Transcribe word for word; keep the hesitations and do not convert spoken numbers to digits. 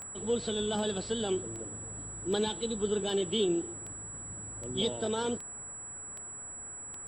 मकबूल सल्लल्लाहु अलैहि वसल्लम, मनाक़िब बुज़ुर्गान दीन, ये तमाम